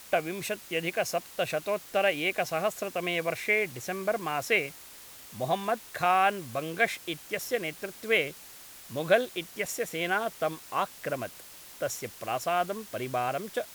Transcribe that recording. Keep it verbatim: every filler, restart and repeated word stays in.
अष्टविंशत्यधिकसप्तशतोत्तर एकसहस्रतमे वर्षे डिसेम्बर् मासे मुहम्मद् खान् बङ्गश् इत्यस्य नेतृत्वे मुघल् इत्यस्य सेना तम् आक्रमत्, तस्य प्रासादं परिवारं च